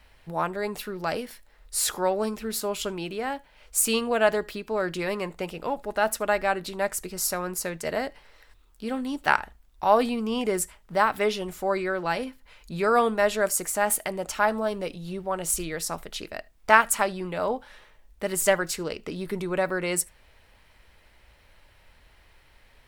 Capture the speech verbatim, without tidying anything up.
wandering through life, scrolling through social media, seeing what other people are doing and thinking, oh, well, that's what I got to do next because so-and-so did it. You don't need that. All you need is that vision for your life, your own measure of success, and the timeline that you want to see yourself achieve it. That's how you know that it's never too late, that you can do whatever it is.